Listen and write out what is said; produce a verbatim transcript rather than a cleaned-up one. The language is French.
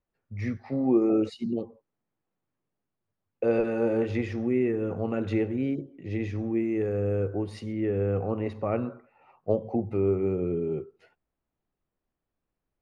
Du coup, heu, sinon heu, j'ai joué, heu, en Algérie, j'ai joué, heu, aussi, heu, en Espagne, en coupe, heu